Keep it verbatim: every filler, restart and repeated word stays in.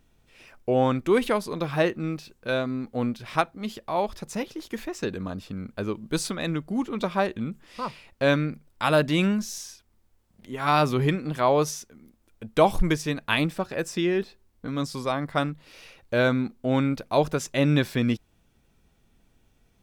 Und durchaus unterhaltend ähm, und hat mich auch tatsächlich gefesselt in manchen, also bis zum Ende gut unterhalten. Ah. Ähm, allerdings, ja, so hinten raus doch ein bisschen einfach erzählt, wenn man es so sagen kann. Ähm, und auch das Ende, finde ich,